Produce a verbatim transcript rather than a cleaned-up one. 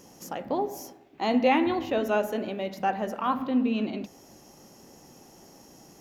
disciples. And Daniel shows us an image that has often been in